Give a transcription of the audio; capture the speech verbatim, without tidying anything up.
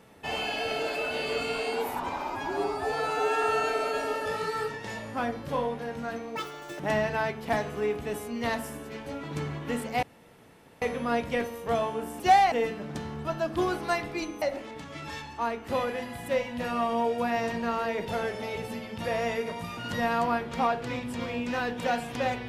I'm cold and I'm and I can't leave this nest. This egg might get frozen, but the goose might be dead. I couldn't say no when I heard Maisie beg. Now I'm caught between a dust speck